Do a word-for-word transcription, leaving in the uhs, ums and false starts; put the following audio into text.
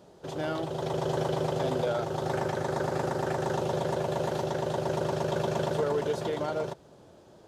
now, and uh, where we just came out of.